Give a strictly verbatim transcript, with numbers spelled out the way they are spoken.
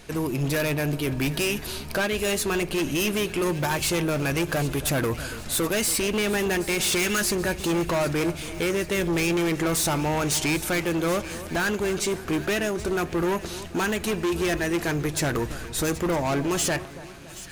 Injure అయినందుకే బీకి కానీ guys మనకి ఈ వీక్ లో బ్యాక్ షేడ్ లో ఉన్నది కనిపించాడు. సో గైస్ సీన్ ఏమైందంటే షేమస్ ఇంకా కింగ్ కార్బిన్ ఏదైతే మెయిన్ ఈవెంట్ లో సమోన్ స్ట్రీట్ ఫైట్ ఉందో దాని గురించి ప్రిపేర్ అవుతున్నప్పుడు మనకి బీకి అనేది కనిపించాడు. సో ఇప్పుడు ఆల్మోస్ట్